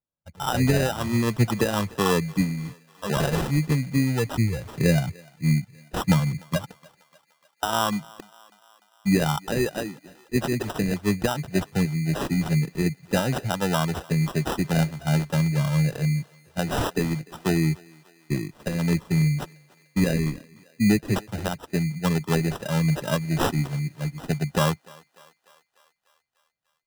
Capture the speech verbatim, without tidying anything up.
I'm gonna, I'm gonna put you down for a D. Yeah, you can do what you get. Yeah, you smarmy stuff. Um, yeah, I, I, it's interesting. As we've gotten to this point in this season, it does have a lot of things that Stephen F has done well and has stayed, stayed, and it's been, yeah, Nick has perhaps been one of the greatest elements of this season. Like you said, the dark